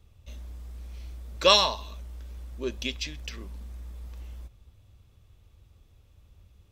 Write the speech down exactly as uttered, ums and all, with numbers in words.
God will get you through.